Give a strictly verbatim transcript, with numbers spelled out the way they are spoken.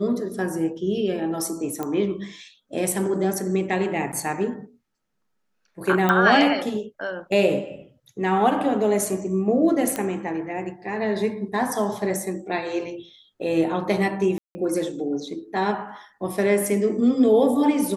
muito de fazer aqui, é a nossa intenção mesmo, é essa mudança de mentalidade, sabe? Porque na Ah, hora é? que Ah, é, na hora que o adolescente muda essa mentalidade, cara, a gente não está só oferecendo para ele é, alternativas, coisas boas, a gente está oferecendo um novo horizonte